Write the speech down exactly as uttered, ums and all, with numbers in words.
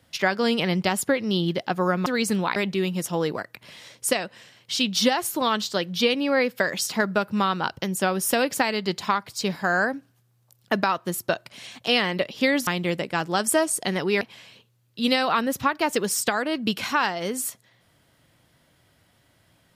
struggling and in desperate need of a rem- reason why doing his holy work. So she just launched like January first, her book Mom Up. And so I was so excited to talk to her about this book. And here's a reminder that God loves us and that we are, you know, on this podcast, it was started because